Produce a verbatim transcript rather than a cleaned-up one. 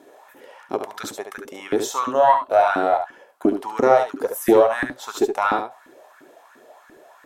appunto aspettative, sono uh, cultura, educazione, società,